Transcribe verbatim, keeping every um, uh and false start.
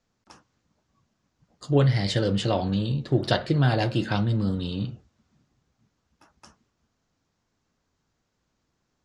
ขบวนแห่เฉลิมฉลองนี้ถูกจัดขึ้นมาแล้วกี่ครั้งในเมืองนี้